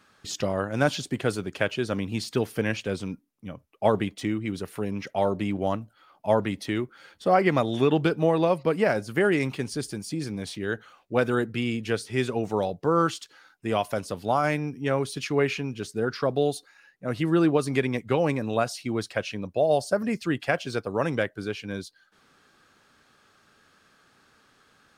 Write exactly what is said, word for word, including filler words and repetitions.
star, and that's just because of the catches. I mean, he still finished as an you know R B two. He was a fringe R B one, R B two. So I give him a little bit more love. But yeah, it's a very inconsistent season this year, whether it be just his overall burst, the offensive line, you know, situation, just their troubles. You know, he really wasn't getting it going unless he was catching the ball. seventy-three catches at the running back position is